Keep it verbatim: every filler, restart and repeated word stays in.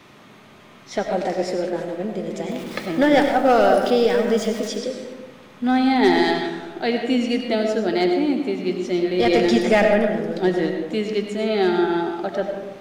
सफलताको शुभकामना पनि दिन चाहे। नयाँ अब केही आउँदैछ कि छिटो नयाँ अहिले तीज गीत ल्याउँछु भनेको थिएँ। तीज गीत चाहिँ या त गीतकार पनि हजुर तीज गीत चाहिँ अठहत्तर